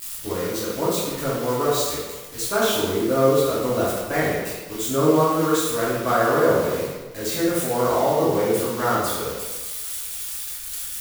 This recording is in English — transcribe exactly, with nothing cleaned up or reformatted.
blades at once become more rustic, especially those of the left bank, which no longer is threaded by a railway, as heretofore all the way from Brownsville.